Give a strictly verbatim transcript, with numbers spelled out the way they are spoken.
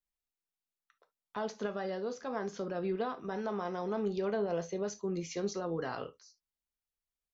Els treballadors que van sobreviure van demanar una millora de les seves condicions laborals.